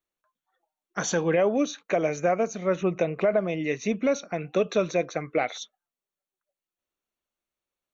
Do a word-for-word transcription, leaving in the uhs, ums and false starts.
Assegureu-vos que les dades resulten clarament llegibles en tots els exemplars.